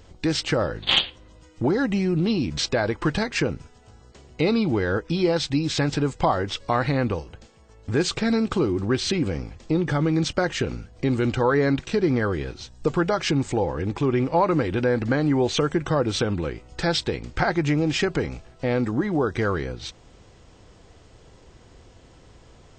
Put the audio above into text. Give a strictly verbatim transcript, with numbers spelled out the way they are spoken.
Discharge. Where do you need static protection? Anywhere E S D-sensitive parts are handled. This can include receiving, incoming inspection, inventory and kitting areas, the production floor including automated and manual circuit card assembly, testing, packaging and shipping, and rework areas.